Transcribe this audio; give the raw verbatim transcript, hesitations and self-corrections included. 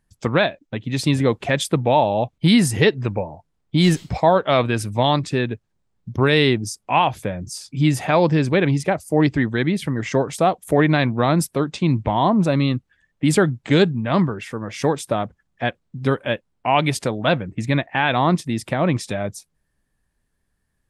threat. Like, he just needs to go catch the ball. He's hit the ball. He's part of this vaunted Braves offense. He's held his weight. I mean, he's got forty-three ribbies from your shortstop, forty-nine runs, thirteen bombs. I mean, these are good numbers from a shortstop at, at August eleventh. He's going to add on to these counting stats.